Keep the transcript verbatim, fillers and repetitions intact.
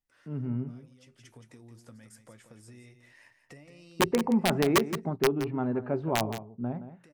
Uhum. Tipo de conteúdo também que você pode fazer. E tem Tem. como fazer esse conteúdo de maneira casual, né?